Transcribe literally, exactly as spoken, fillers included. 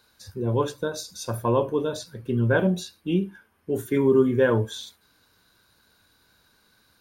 Llagostes cefalòpodes, equinoderms i ofiuroïdeus.